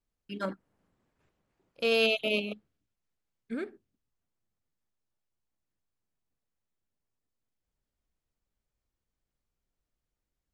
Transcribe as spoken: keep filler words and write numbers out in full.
No. Eh, ujú.